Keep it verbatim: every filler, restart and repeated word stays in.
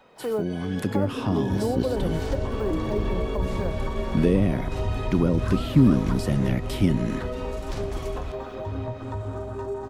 formed the Gerhal system. There dwelt the humans and their kin.